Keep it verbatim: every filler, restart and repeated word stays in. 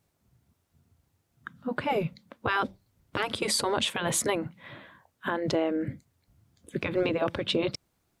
Okay, well, thank you so much for listening and um, for giving me the opportunity